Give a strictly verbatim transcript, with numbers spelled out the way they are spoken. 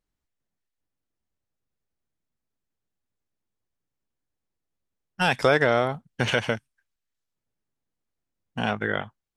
Ah, que legal. Ah, legal.